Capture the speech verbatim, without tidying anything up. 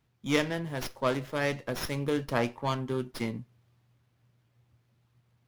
Yemen has qualified a single taekwondo jin.